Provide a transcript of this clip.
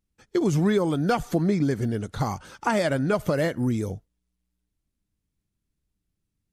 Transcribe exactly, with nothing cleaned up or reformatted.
It was real enough for me living in a car. I had enough of that real.